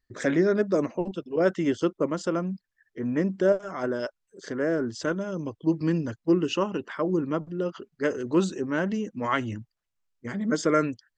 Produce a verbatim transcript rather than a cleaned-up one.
خلينا نبدأ نحط دلوقتي خطة مثلا إن أنت على خلال سنة مطلوب منك كل شهر تحول مبلغ ج- جزء مالي معين. يعني مثلا